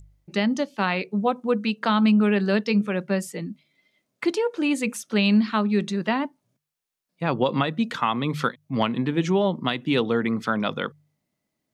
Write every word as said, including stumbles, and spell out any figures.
identify what would be calming or alerting for a person. Could you please explain how you do that? Yeah, what might be calming for one individual might be alerting for another.